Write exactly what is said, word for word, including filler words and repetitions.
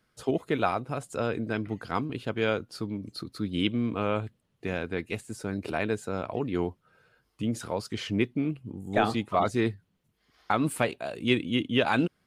hochgeladen hast äh, in deinem Programm. Ich habe ja zum, zu, zu jedem äh, der, der Gäste so ein kleines äh, Audio-Dings rausgeschnitten, wo ja. sie quasi anfe- ihr, ihr, ihr Anfang